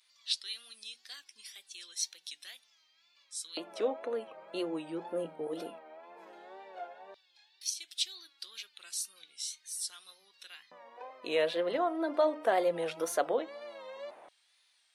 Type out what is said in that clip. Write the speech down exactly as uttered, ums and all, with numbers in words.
что ему никак не хотелось покидать свой теплый и уютный улей. Все пчелы тоже проснулись с самого утра и оживленно болтали между собой,